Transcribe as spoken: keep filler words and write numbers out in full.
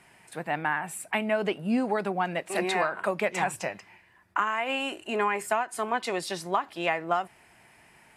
with M S. I know that you were the one that said yeah. to her, go get yeah. tested. I, you know, I saw it so much. It was just lucky. I love